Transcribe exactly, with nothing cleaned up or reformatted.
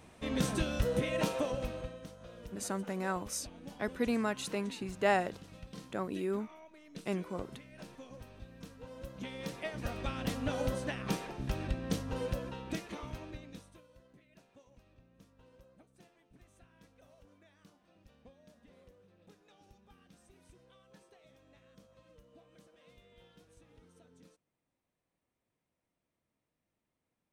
To something else. I pretty much think she's dead, don't you? End quote.